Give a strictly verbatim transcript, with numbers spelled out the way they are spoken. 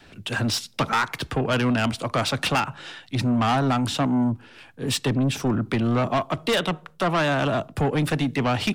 hans dragt på, er det jo nærmest at gøre sig klar i sådan meget langsomme, stemningsfulde billeder. Og, og der, der, der var jeg på, ikke fordi det var helt